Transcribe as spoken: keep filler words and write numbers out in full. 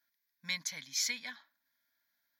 mentalisere,